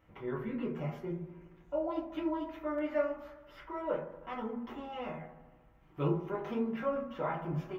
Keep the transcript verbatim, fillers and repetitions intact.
Care if you get tested. Oh, wait two weeks for results? Screw it. I don't care. Vote for King Trump so I can stay.